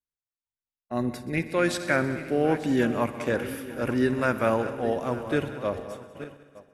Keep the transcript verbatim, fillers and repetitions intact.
Ond nid oes gan bob un o'r cyrff yr un lefel o awdurdod.